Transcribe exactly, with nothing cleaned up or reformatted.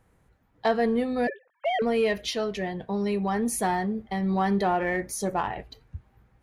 Of a numerous family of children, only one son and one daughter survived.